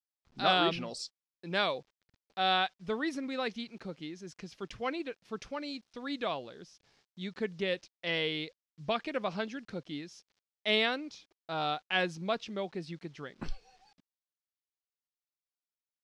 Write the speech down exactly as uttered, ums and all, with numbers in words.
Not um, regionals. No. Uh, the reason we liked Eaton cookies is because for twenty to, for twenty-three dollars, you could get a bucket of one hundred cookies and uh, as much milk as you could drink.